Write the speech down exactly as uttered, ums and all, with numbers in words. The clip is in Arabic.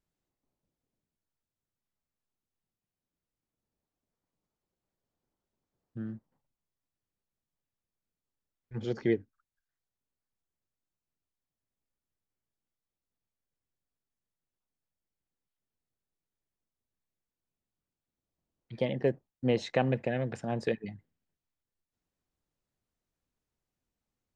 مم. ماتشات كبيرة. يعني انت ماشي، كمل كلامك بس انا عندي سؤال يعني.